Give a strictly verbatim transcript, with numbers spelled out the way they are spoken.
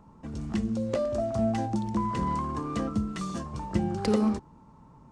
Tuh.